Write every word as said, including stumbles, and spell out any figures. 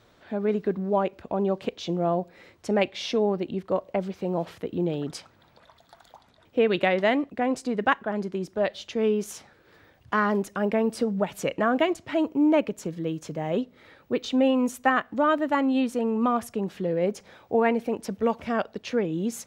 a really good wipe on your kitchen roll to make sure that you've got everything off that you need. Here we go then. I'm going to do the background of these birch trees and I'm going to wet it. Now I'm going to paint negatively today, which means that rather than using masking fluid or anything to block out the trees,